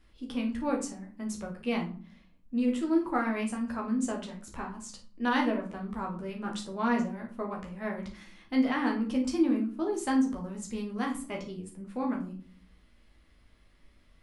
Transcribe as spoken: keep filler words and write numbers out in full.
He came towards her and spoke again. Mutual inquiries on common subjects passed, neither of them probably much the wiser for what they heard, and Anne continuing fully sensible of his being less at ease than formerly.